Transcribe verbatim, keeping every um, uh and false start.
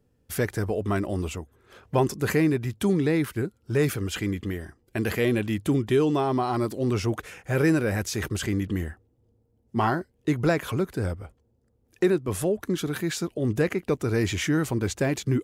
effect hebben op mijn onderzoek. Want degenen die toen leefden, leven misschien niet meer. En degenen die toen deelnamen aan het onderzoek, herinneren het zich misschien niet meer. Maar ik blijk geluk te hebben. In het bevolkingsregister ontdek ik dat de rechercheur van destijds nu